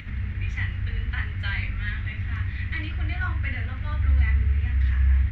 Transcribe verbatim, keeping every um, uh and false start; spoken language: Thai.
ดิฉันตื่นตันใจมากเลยค่ะอันนี้คุณได้ลองไปเดินรอบๆโรงแรมดูหรือยังคะ